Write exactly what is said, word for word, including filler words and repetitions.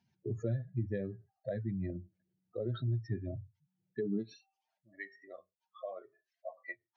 Bwffe, iddew, daufiniog, goruwch y materion, dywyll, enghreifftiol, choed, tocyn.